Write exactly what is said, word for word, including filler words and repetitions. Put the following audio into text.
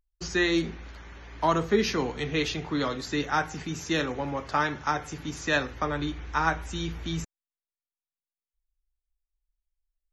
say artificial in Haitian Creole. You say artificiel. One more time, artificiel. Finally, artificiel.